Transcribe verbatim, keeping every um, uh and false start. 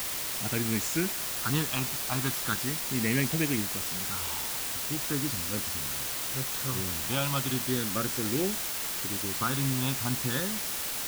아다리노이스, 다니엘 알베스까지 이 네 명이 패배를 이길 것 같습니다. 후백이 정말 좋네요. 그렇죠. 네. 레알 마드리드의 마르셀로, 그리고 바이에른 뮌헨의 단테,